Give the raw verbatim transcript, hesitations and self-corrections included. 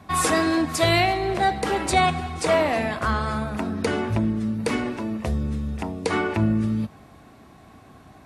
And turn the projector on.